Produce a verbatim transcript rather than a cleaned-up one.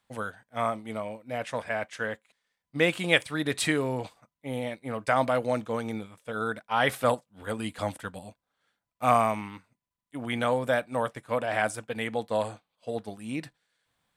over, um, you know, natural hat trick, making it three to two and, you know, down by one going into the third. I felt really comfortable. Um, we know that North Dakota hasn't been able to hold the lead.